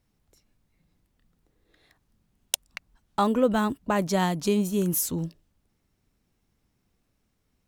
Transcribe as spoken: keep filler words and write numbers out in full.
Onglo bang kpaja jemzie nsu.